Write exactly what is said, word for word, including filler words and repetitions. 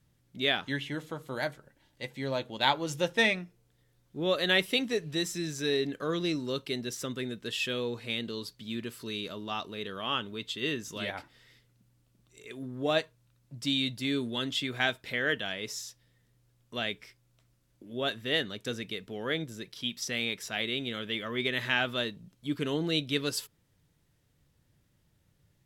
Yeah. You're here for forever. If you're like, well, that was the thing. Well, and I think that this is an early look into something that the show handles beautifully a lot later on, which is like, yeah. what do you do once you have paradise? Like, what then? Like, does it get boring? Does it keep staying exciting? You know, are they, are we going to have a, you can only give us